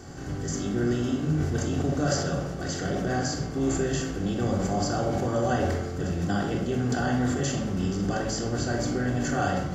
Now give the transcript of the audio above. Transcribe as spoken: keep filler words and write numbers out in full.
This eagerly eaten with equal gusto by striped bass, bluefish, bonito, and false albacore alike. If you've not yet given time or fishing the easy body silverside spearing a try,